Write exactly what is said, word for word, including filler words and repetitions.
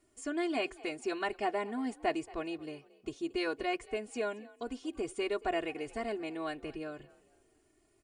Zona en la extensión marcada no está disponible. Digite otra extensión o digite cero para regresar al menú anterior.